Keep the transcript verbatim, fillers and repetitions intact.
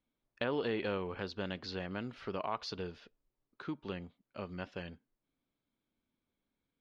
L A O has been examined for the oxidative coupling of methane.